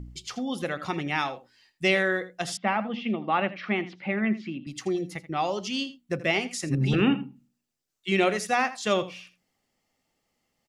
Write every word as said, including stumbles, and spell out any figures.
tools that are coming out, they're establishing a lot of transparency between technology, the banks, and the mm-hmm. people. Do you notice that? So